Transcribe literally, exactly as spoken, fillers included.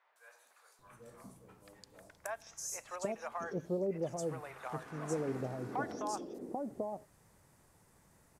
That's, it's related That's, to hard. It's related to hard. It's related to hard. It's related to hard. Hard soft. Hard soft.